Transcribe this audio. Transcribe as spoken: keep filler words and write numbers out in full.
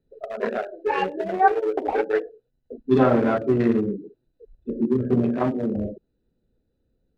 Sí, la verdad que, que sí, que me cambia, ¿no?